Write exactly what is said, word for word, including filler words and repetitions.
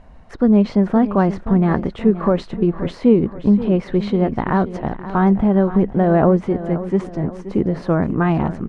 Explanations likewise point out the true course to be pursued, in case we should at the outset find that a Whitlow owes its existence to the Soric miasm.